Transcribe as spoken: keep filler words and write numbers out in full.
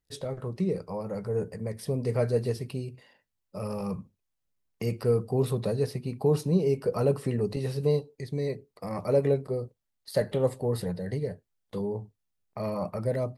Start होती है। और अगर मैक्सिमम देखा जाए, जैसे कि अ, एक कोर्स होता है, जैसे कि कोर्स नहीं, एक अलग फील्ड होती है जिसमें इसमें अलग अलग सेक्टर ऑफ कोर्स रहता है, ठीक है। तो अ, अगर आप